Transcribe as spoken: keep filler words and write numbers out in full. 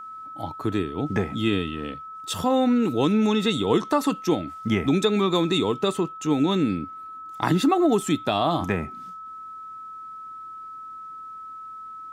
아, 그래요? 네. 예, 예. 처음 원문이 이제 열다섯 종, 예. 농작물 가운데 열다섯 종은 안심하고 먹을 수 있다. 네.